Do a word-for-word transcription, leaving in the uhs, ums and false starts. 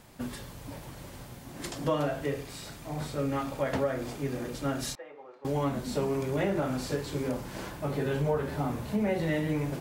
but it's also not quite right either. It's not as stable as the one, and so when we land on the six, we go, okay, there's more to come. Can you imagine entering